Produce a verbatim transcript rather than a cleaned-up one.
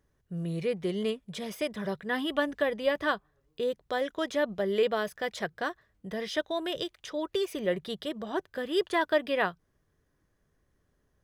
मेरे दिल ने जैसे धड़कना ही बंद कर दिया था एक पल को जब बल्लेबाज का छक्का दर्शकों में एक छोटी सी लड़की के बहुत करीब जाकर गिरा।